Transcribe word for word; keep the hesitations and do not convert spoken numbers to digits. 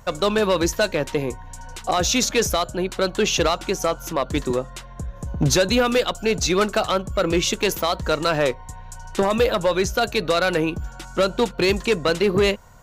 शब्दों में भविष्यता कहते हैं, आशीष के साथ नहीं परंतु श्राप के साथ समापित हुआ। यदि हमें अपने जीवन का अंत परमेश्वर के साथ करना है तो हमें अभविष्यता के द्वारा नहीं परंतु प्रेम के बंधे हुए